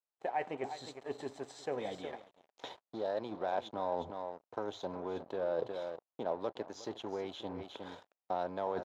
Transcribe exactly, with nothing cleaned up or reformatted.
I think it's just it's just a silly idea. Yeah, any rational person would, uh, you know, look at the situation, uh, know it